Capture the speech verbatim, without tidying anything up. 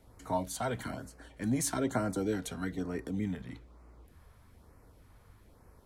called cytokines. And these cytokines are there to regulate immunity.